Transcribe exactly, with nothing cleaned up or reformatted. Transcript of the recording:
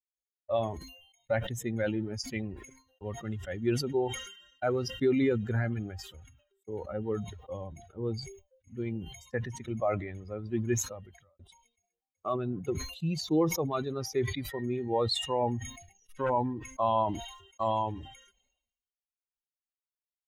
uh, practicing value investing about twenty-five years ago, I was purely a Graham investor. So I would, um, I was doing statistical bargains. I was doing risk arbitrage. I mean, the key source of margin of safety for me was from from um, um,